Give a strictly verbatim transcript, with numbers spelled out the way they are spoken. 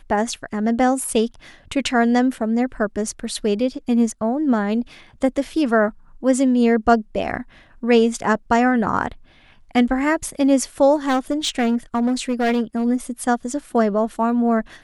best for Amabel's sake to turn them from their purpose, persuaded in his own mind that the fever was a mere bugbear raised up by Arnaud, and perhaps in his full health and strength, almost regarding illness itself as a foible far more